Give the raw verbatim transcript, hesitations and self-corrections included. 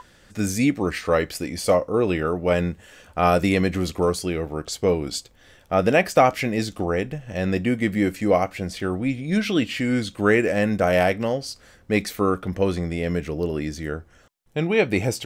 the zebra stripes that you saw earlier when uh, the image was grossly overexposed. Uh, the next option is grid, and they do give you a few options here. We usually choose grid and diagonals, makes for composing the image a little easier. And we have the histogram